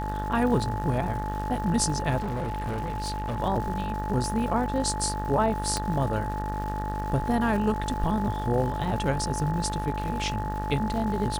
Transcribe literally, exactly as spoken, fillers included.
I was aware that Missus Adelaide Curtis of Albany was the artist's wife's mother, but then I looked upon the whole address as a mystification, intended as